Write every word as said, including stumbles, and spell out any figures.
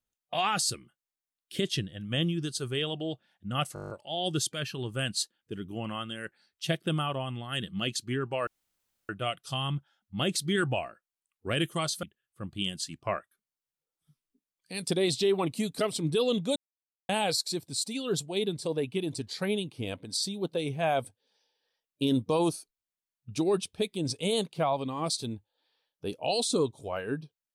awesome kitchen and menu that's available, not for all the special events that are going on there. Check them out online at mikes beer bar dot com. Mike's Beer Bar, right across from P N C Park. And today's J one Q comes from Dylan Good. Asks if the Steelers wait until they get into training camp and see what they have in both George Pickens and Calvin Austin. They also acquired